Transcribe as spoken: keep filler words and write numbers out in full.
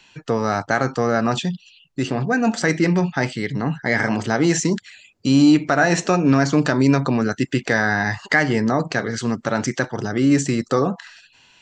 toda tarde, toda la noche. Dijimos, bueno, pues hay tiempo, hay que ir, ¿no? Agarramos la bici y para esto no es un camino como la típica calle, ¿no? Que a veces uno transita por la bici y todo,